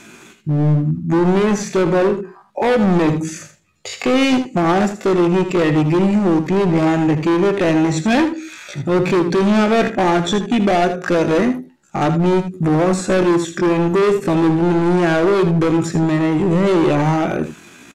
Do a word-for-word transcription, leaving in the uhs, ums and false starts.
Women's double और mix. ठीक है, पांच तरह की कैटेगरी होती है, ध्यान रखिएगा टेनिस में। ओके, तो यहाँ पर पांचों की बात कर रहे हैं। अभी बहुत सारे स्टूडेंट को समझ में नहीं आया, वो एकदम से मैंने जो है यहाँ